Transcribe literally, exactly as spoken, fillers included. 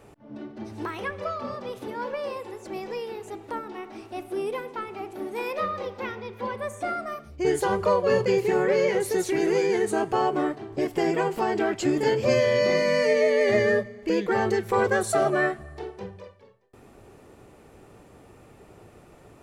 My uncle will be furious, this really is a bummer. If we don't find her too, then I'll be grounded for the summer. His uncle will be furious, this really is a bummer. If they don't find her too, then he'll be grounded for the summer.